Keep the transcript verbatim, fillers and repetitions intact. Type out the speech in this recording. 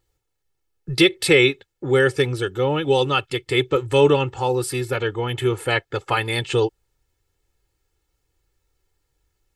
dictate where things are going. Well, not dictate, but vote on policies that are going to affect the financial